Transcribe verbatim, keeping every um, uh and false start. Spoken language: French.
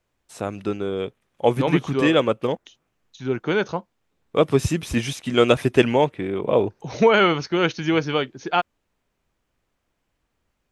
Ça me donne euh, envie Non, de mais tu l'écouter dois, là maintenant. tu dois le connaître, hein. Ouais, possible, c'est juste qu'il en a fait tellement que waouh. Ouais, ouais, parce que ouais, je te dis, ouais, c'est vague. C'est- Ah,